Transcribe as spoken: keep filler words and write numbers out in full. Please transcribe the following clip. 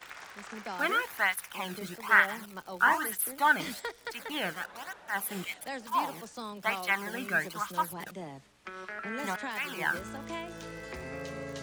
When I first came to Japan, I was astonished to hear that when a person gets There's a beautiful song they generally go to a hospital. In Australia,